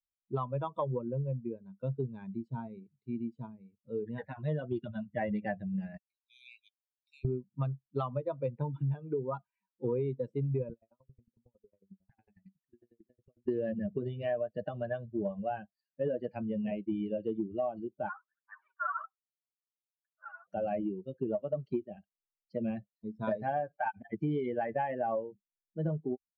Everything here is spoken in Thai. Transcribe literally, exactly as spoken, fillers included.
เราไม่ต้องกังวลเรื่องเงินเดือนนะก็คืองานที่ใช่ที่ที่ใช่เออเนี่ยจะทำให้เรามีกำลังใจในการทำงานคือมันเราไม่จำเป็นต้องมานั่งดูว่าโอ้ยจะสิ้นเดือนแล้วเงินจะหมดอะไรอย่างเงี้ยคือต้นเดือนเนี่ยพูดง่ายๆว่าจะต้องมานั่งห่วงว่าเฮ้ยเราจะทำยังไงดีเราจะอยู่รอดหรือเปล่าอะไรอยู่ก็คือเราก็ต้องคิดอ่ะใช่ไหมแต่ถ้าตราบใดที่รายได้เราไม่ต้องกลัว